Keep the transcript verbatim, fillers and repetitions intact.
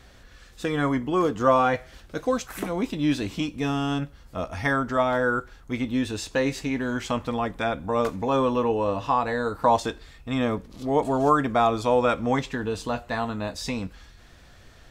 So, you know, we blew it dry. Of course, you know, we could use a heat gun, a hair dryer. We could use a space heater, something like that, blow a little uh, hot air across it. And, you know, what we're worried about is all that moisture that's left down in that seam.